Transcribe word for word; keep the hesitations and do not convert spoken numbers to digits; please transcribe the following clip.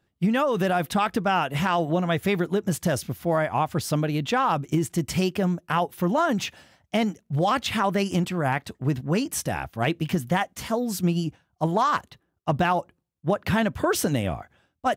You know that I've talked about how one of my favorite litmus tests before I offer somebody a job is to take them out for lunch and watch how they interact with waitstaff, right? Because that tells me a lot about what kind of person they are. But